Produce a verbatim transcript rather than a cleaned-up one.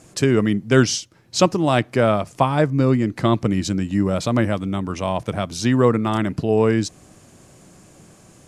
too. I mean, there's something like uh, five million companies in the U S I may have the numbers off that have zero to nine employees.